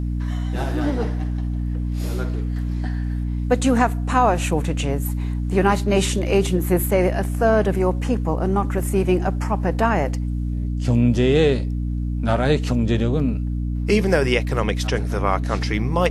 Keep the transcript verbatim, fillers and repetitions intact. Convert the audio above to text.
Yeah, yeah. Yeah, lucky. But you have power shortages. The United Nations agencies say that a third of your people are not receiving a proper diet. 경제의 나라의 경제력은 Even though the economic strength of our country might